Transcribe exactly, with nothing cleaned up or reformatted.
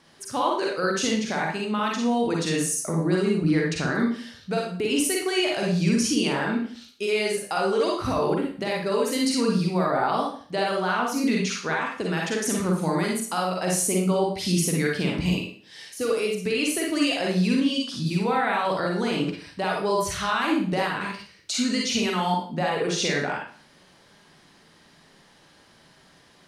It's called the Urchin Tracking Module, which is a really weird term. But basically, a U T M is a little code that goes into a U R L that allows you to track the metrics and performance of a single piece of your campaign. So it's basically a unique U R L or link that will tie back to the channel that it was shared on.